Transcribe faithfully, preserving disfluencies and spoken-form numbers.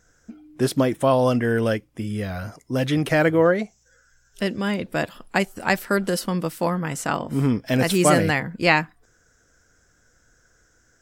this might fall under like the uh, legend category. It might, but I th- I've heard this one before myself. Mm-hmm. And it's that he's funny. In there. Yeah.